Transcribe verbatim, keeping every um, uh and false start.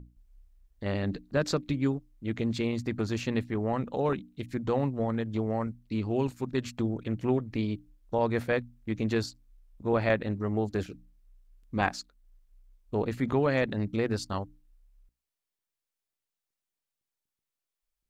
And that's up to you. You can change the position if you want, or if you don't want it, you want the whole footage to include the fog effect, you can just go ahead and remove this mask. So if we go ahead and play this now,